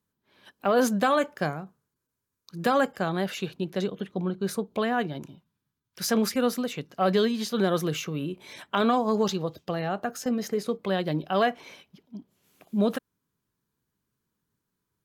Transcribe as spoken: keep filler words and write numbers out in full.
Ale zdaleka, zdaleka ne všichni, kteří odtud komunikují, jsou Plejaďani. To se musí rozlišit. Ale lidi, kteří to nerozlišují, ano, hovoří od Pleja, tak si myslí, jsou Plejaďani. Ale modré